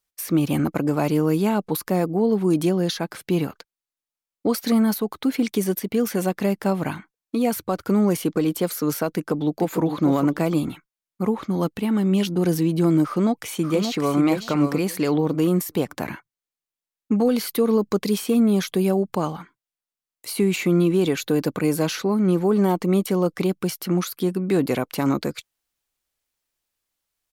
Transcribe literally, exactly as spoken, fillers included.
— смиренно проговорила я, опуская голову и делая шаг вперед. Острый носок туфельки зацепился за край ковра. Я споткнулась и, полетев с высоты каблуков, рухнула на колени. Рухнула прямо между разведённых ног сидящего ног в мягком кресле лорда-инспектора. Боль стерла потрясение, что я упала. Все еще не веря, что это произошло, невольно отметила крепость мужских бедер, обтянутых